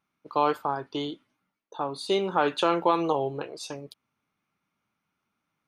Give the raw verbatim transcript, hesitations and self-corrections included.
唔該快啲，頭先喺將軍澳名勝